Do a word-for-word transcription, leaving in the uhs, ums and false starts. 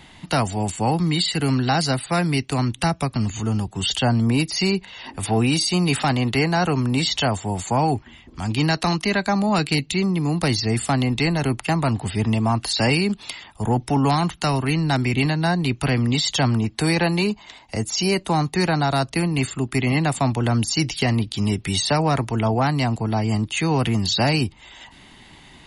Vaovao misy ireo milaza fa mety amin'ny tapaky ny volana aogositra ny mihitsy vao isy ny fanendrena ireo minisitra vaovao. Mangina tanteraka moa ankehitriny ny momba izay fanendrena ireo mpikambany governemanta izay roapolo andro taoriny namerenana ny praiminisitra amin'ny toerany tsy eto an-toerana raha teo ny filoham-pirenena fa mbola mitsidika ny Guinea Bissau ary mbola ho any Angola ihany koa orin'izay.